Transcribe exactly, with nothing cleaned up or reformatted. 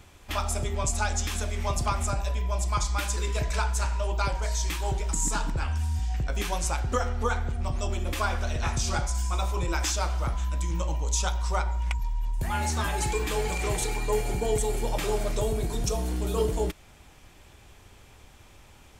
Facts, everyone's tight jeans, everyone's vans and everyone's mash man till they get clapped at, no direction, go get a sack now. Everyone's like brak brak, not knowing the vibe that it attracts. Man, I feel it like Shadrach and do nothing but chat crap. Man, it's fine, it's done low, the flow, simple local rolls over, I blow my dome in good job, for local.